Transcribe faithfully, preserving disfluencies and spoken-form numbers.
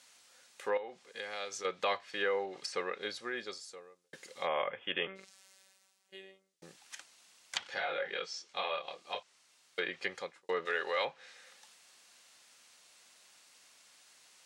probe. It has a dark field. It's really just a ceramic uh, heating heating pad, I guess. Uh, up, but you can control it very well.